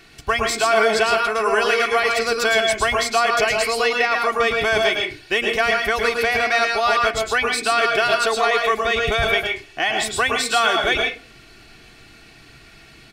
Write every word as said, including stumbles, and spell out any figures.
Spring Snow, who's after it, a really good race to the turn. Spring Snow takes the lead now from Be Perfect. Then came Filthy Phantom out wide, but Spring Snow darts away from Be Perfect. And Spring Snow beat